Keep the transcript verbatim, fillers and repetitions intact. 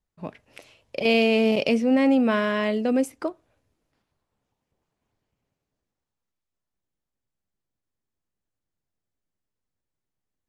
Mejor. Eh, ¿es un animal doméstico?